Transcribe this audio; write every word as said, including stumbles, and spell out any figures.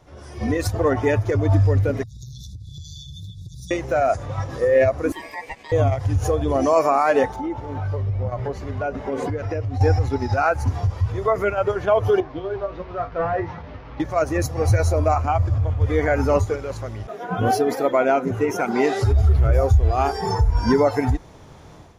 nesse projeto que é muito importante. Feita é, a aquisição de uma nova área aqui, com, com a possibilidade de construir até duzentas unidades, e o governador já autorizou e nós vamos atrás de fazer esse processo andar rápido para poder realizar o sonho das famílias. Nós temos trabalhado intensamente, o Israel Solar, e eu acredito